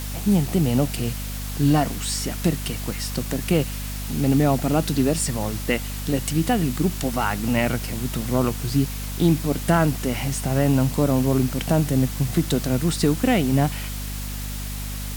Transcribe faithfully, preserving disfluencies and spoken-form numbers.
è niente meno che la Russia. Perché questo? Perché, me ne abbiamo parlato diverse volte, le attività del gruppo Wagner, che ha avuto un ruolo così importante e sta avendo ancora un ruolo importante nel conflitto tra Russia e Ucraina,